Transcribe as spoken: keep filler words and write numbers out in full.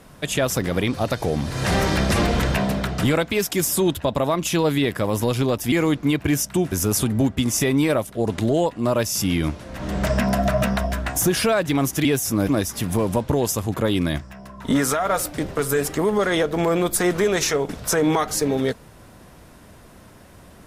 Часа говорим о таком. Европейский суд по правам человека возложил ответственность неприступность за судьбу пенсионеров ОРДЛО на Россию. США демонструють ответственность в вопросах України. І зараз під президентські вибори, я думаю, ну це єдине, що цей максимум,